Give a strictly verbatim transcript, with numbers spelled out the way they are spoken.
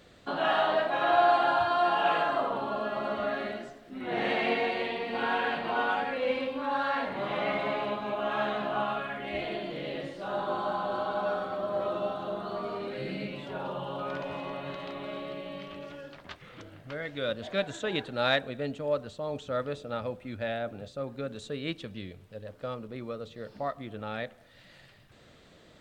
Good. It's good to see you tonight. We've enjoyed the song service, and I hope you have, and it's so good to see each of you that have come to be with us here at Parkview tonight.